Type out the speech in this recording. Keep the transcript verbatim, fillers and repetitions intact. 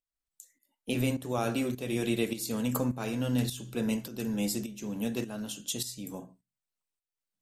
Eventuali ulteriori revisioni compaiono nel supplemento del mese di giugno dell'anno successivo.